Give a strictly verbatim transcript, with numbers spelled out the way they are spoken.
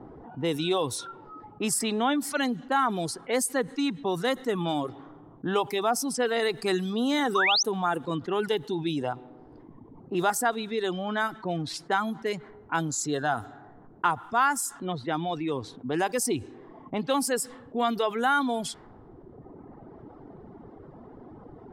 de Dios. Y si no enfrentamos este tipo de temor, lo que va a suceder es que el miedo va a tomar control de tu vida y vas a vivir en una constante ansiedad. A paz nos llamó Dios, ¿verdad que sí? Entonces, cuando hablamos